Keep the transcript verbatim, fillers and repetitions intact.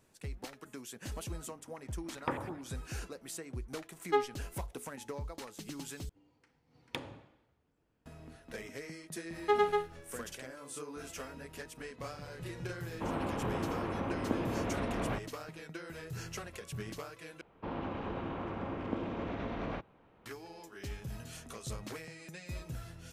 Skateboard producing, my Schwinn's on twenty-twos and I'm cruising. Let me say with no confusion, fuck the French dog I was using. They hated. French council is trying to catch me by getting dirty. Trying to catch me by getting dirty. Trying to catch me by getting dirty. Trying to catch me by getting dirty. You're in, cause I'm winning.